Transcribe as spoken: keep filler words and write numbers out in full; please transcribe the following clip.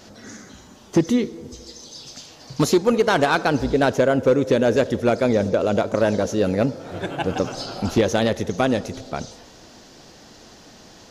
Jadi meskipun kita tidak akan bikin ajaran baru jenazah di belakang, ya tidak lah, tidak keren, kasihan kan, tetap biasanya di depannya di depan.